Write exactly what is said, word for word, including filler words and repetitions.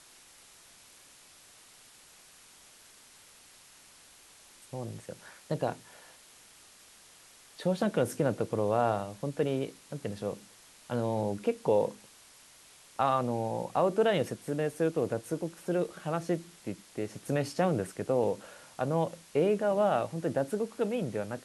そうなんですよ。なんか、ショーシャンクの好きなところは、本当に、なんて言うんでしょう。あの、結構、あの、アウトラインを説明すると脱獄する話って言って説明しちゃうんですけど、あの映画は本当に脱獄がメインではなく